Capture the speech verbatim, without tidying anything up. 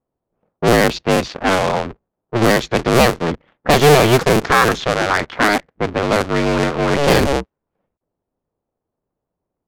where's this, um, where's the delivery? Because, you know, you can kind of sort of like track the delivery on, on Kindle.